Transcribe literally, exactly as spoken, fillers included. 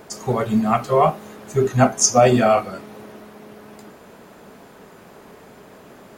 Koordinator für knapp zwei Jahre.